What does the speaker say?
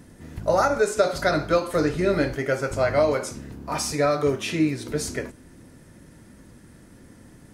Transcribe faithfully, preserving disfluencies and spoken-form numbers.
A lot of this stuff is kind of built for the human because it's like, oh, it's Asiago cheese biscuit.